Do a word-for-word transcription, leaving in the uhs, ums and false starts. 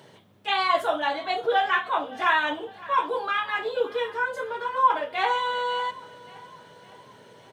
แกสมแล้วที่เป็นเพื่อนรักของฉันขอบคุณมากนะที่อยู่เคียงข้างฉันมาตลอดอะแก